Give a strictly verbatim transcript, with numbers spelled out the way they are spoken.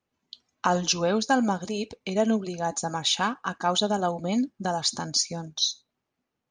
Els jueus del Magrib eren obligats a marxar a causa de l'augment de les tensions.